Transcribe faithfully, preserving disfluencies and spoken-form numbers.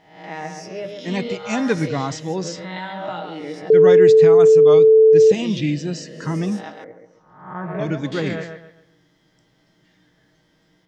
And at the end of the Gospels, the writers tell us about the same Jesus coming out of the grave.